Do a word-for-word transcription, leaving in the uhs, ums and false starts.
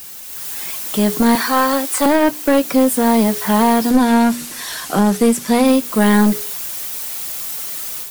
Give my heart a break, 'cause I have had enough of these playground